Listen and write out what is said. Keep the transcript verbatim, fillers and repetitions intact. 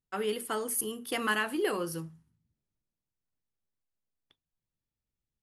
E ele fala assim que é maravilhoso.